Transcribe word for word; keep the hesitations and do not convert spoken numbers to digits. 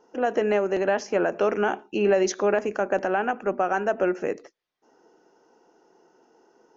l'Ateneu de Gràcia la Torna i la discogràfica catalana Propaganda pel Fet.